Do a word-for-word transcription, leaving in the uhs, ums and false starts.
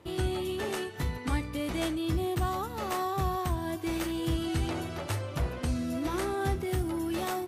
මට දැනෙනවා ආදරේ උන්මාද වූ යව්